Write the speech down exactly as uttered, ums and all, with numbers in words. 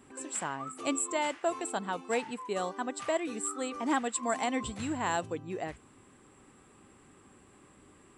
exercise. Instead, focus on how great you feel, how much better you sleep, and how much more energy you have when you exercise.